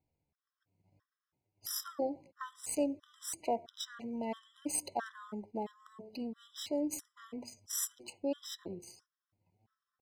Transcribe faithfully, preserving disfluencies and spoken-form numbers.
So, simply structure my list around my motivations and situations.